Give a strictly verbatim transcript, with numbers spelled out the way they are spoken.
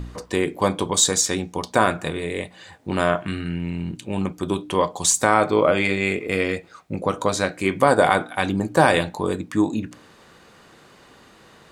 quanto possa essere importante avere una, um, un prodotto accostato, avere eh, un qualcosa che vada a alimentare ancora di più il